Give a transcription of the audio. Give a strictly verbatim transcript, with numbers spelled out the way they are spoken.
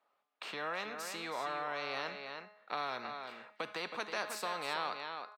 Curan, C U R R A N. Um, but they put that song out